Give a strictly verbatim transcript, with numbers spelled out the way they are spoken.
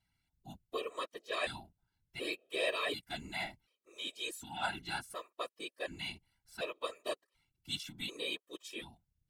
ऊपर मत जायो ते गहराई कन्ने निजी सवाल जा संपत्ति कन्ने सरबंधत किश भी नहीं पूछियो।